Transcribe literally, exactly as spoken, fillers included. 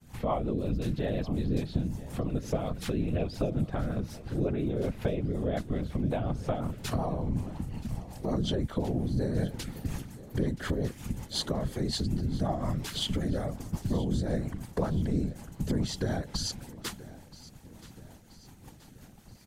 Father was a jazz musician from the South, so you have Southern ties. What are your favorite rappers from down South? Um, well, J. Cole was there, Big Crit, Scarface is the Don, Straight Up, Rose, Bun B, Three Stacks.